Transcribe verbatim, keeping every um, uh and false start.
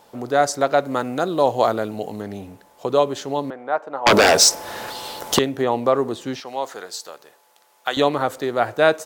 فرموده است لقد من الله علی المؤمنین، خدا به شما منت نهاده است که این پیامبر رو به سوی شما فرستاده. ایام هفته وحدت